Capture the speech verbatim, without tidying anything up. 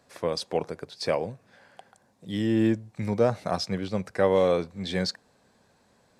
в спорта като цяло. И, но да, аз не виждам такава женска